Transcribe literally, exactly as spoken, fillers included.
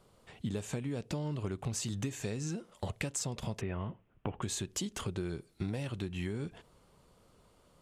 Il a fallu attendre le concile d'Éphèse en quatre cent trente et un pour que ce titre de Mère de Dieu